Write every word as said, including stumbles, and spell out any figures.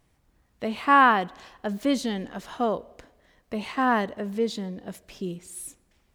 They had a vision of hope. They had a vision of peace.